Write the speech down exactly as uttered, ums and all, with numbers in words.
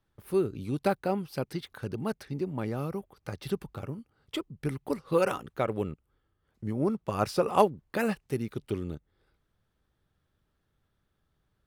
ف یوتاہ کم سطحٕچ خدمت ہٕنٛد معیارک تجربہٕ کرن چھ بالکل حیران کروُن۔ میون پارسل آو غلط طریقہٕ تُلنہٕ!